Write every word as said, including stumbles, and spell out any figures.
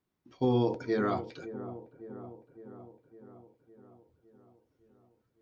Poor hereafter